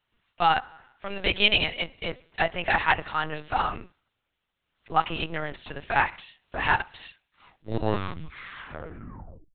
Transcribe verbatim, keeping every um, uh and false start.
but from the beginning, it, it, it I think I had a kind of um, lucky ignorance to the fact, perhaps.